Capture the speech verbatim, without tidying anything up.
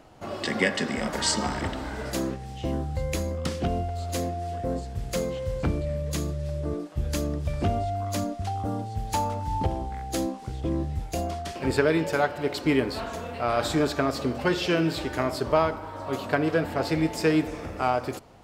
to get to the other side. And it's a very interactive experience. Uh, students can ask him questions, he can answer back, or he can even facilitate uh, to